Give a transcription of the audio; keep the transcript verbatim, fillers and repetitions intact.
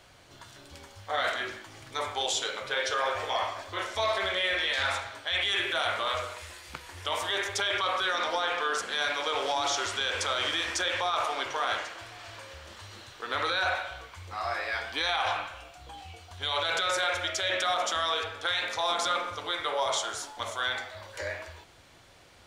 Alright, dude. Enough bullshitting, okay, Charlie? Come on. Quit fucking me in the ass and get it done, bud. Don't forget to tape up there on the wipers and the little washers that uh, you didn't tape off when we primed. Remember that? Oh, yeah. Yeah. You know, that does have to be taped off, Charlie. Paint clogs up the window washers, my friend. Okay.